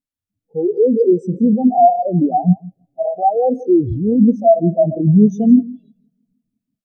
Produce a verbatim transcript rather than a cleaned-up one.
who is a citizen of India, acquires a huge foreign contribution